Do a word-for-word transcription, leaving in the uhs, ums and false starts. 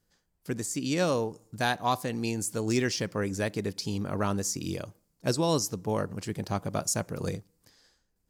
For the C E O, that often means the leadership or executive team around the C E O, as well as the board, which we can talk about separately.